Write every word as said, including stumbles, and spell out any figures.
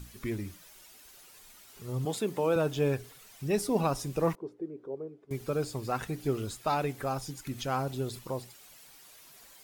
pili. Musím povedať, že nesúhlasím trošku s tými komentmi, ktoré som zachytil, že starý klasický Chargers proste